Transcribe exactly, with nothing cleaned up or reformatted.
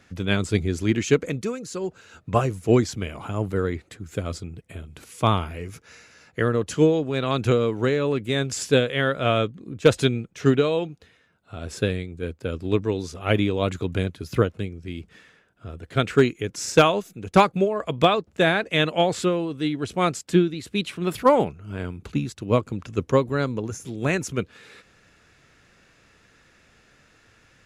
denouncing his leadership and doing so by voicemail. How very two thousand five. Erin O'Toole went on to rail against uh, uh, Justin Trudeau, uh, saying that uh, the Liberals' ideological bent is threatening the uh, the country itself. And to talk more about that and also the response to the speech from the throne, I am pleased to welcome to the program Melissa Lantsman.